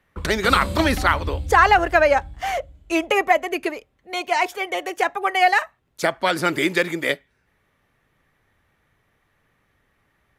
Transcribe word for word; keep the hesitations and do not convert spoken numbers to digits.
కానీ అర్థం సావదు. చాలా ఊరుకవయ్యా, ఇంటికి పెద్ద దిక్కువి, నీకు యాక్సిడెంట్ అయితే చెప్పకుండా ఎలా? చెప్పాల్సినంత ఏం జరిగిందే?